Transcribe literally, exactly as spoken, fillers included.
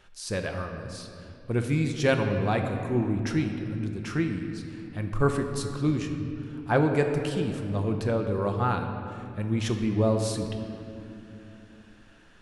said Aramis. "But if these gentlemen like a cool retreat under the trees and perfect seclusion, I will get the key from the Hotel de Rohan, and we shall be well suited."